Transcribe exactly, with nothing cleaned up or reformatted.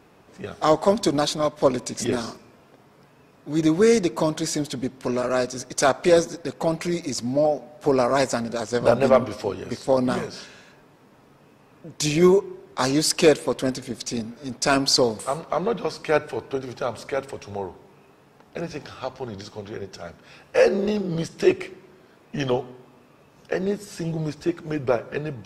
Yeah. I'll come to national politics yes. now. With the way the country seems to be polarized, it appears that the country is more polarized than it has ever than been never before, yes. before now. Yes. Do you, are you scared for twenty fifteen in terms of... I'm, I'm not just scared for twenty fifteen, I'm scared for tomorrow. Anything can happen in this country anytime. Any mistake, you know, any single mistake made by any